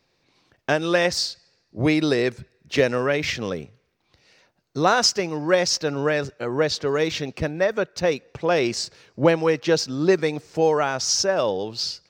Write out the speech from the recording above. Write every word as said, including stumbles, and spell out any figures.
unless we live generationally. Lasting rest and res- restoration can never take place when we're just living for ourselves